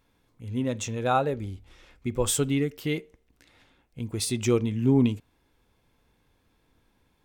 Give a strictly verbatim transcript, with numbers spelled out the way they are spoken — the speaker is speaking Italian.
In linea generale vi, vi posso dire che in questi giorni l'unica